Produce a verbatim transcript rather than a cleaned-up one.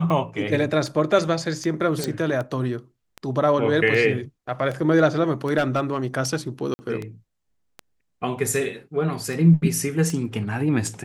Ok, y teletransportas va a ser siempre a un sitio aleatorio. Tú para ok, volver, pues si aparezco en medio de la selva, me puedo ir andando a mi casa si puedo, pero sí. Aunque ser, bueno, ser invisible sin que nadie me esté